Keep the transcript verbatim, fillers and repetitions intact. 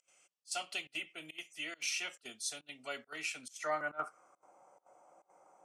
Something deep beneath the earth shifted, sending vibrations strong enough